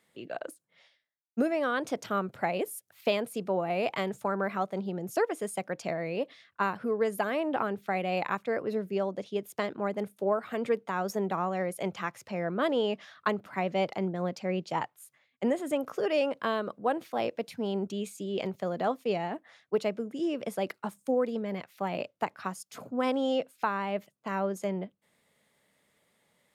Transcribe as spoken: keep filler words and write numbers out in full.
You guys. Moving on to Tom Price, fancy boy and former Health and Human Services Secretary, uh, who resigned on Friday after it was revealed that he had spent more than four hundred thousand dollars in taxpayer money on private and military jets. And this is including um, one flight between D C and Philadelphia, which I believe is like a forty-minute flight that cost twenty-five thousand dollars.